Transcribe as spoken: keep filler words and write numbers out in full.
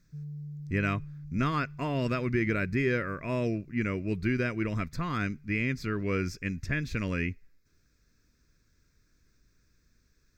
You know, not, oh, that would be a good idea, or, oh, you know, we'll do that, we don't have time. The answer was intentionally,